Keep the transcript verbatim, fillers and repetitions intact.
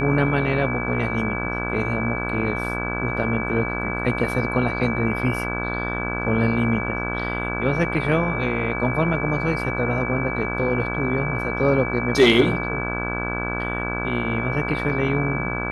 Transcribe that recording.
una manera vos ponías límites, que digamos que es justamente lo que hay que hacer con la gente difícil, poner límites. Y vos sabés que yo, eh, conforme a cómo soy, ya te habrás dado cuenta que todo lo estudio, o sea, todo lo que me pasa lo Sí. estudio. Y vos sabés que yo leí un,